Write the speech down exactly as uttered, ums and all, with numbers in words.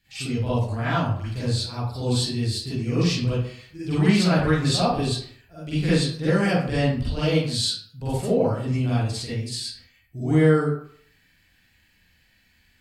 actually above ground because how close it is to the ocean. But the reason I bring this up is because there have been plagues before in the United States where